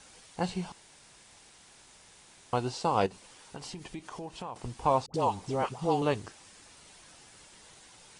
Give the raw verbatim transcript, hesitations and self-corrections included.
as he by the side and seemed to be caught up and passed on throughout the whole length.